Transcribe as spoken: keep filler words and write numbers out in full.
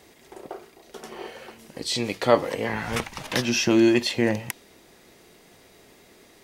It's in the cover here. I, I just show you it's here.